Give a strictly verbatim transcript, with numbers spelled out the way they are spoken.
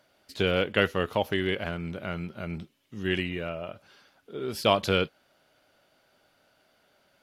to go for a coffee and and and really uh, start to